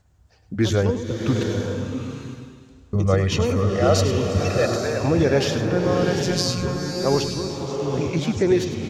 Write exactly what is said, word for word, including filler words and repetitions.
Bizony, tudva is a földgáz, illetve a magyar esetben a recesszió. Na most, így hittem, és